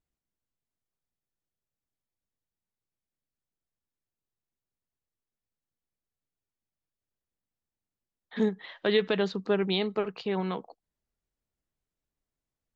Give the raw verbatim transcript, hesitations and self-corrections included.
Oye, pero súper bien porque uno,